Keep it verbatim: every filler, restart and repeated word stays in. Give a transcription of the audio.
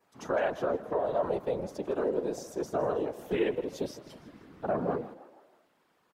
tragic, trying how many things to get over this. It's not really a fear, but it's just, I don't know.